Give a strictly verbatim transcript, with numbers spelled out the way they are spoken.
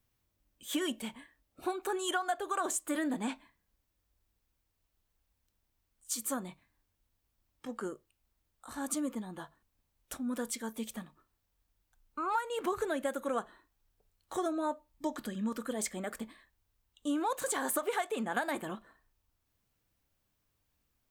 ヒューイって本当にいろんなところを知ってるんだね。実はね、僕、初めてなんだ。友達ができたの。前に僕のいたところは、子供は僕と妹くらいしかいなくて、妹じゃ遊び相手にならないだろ。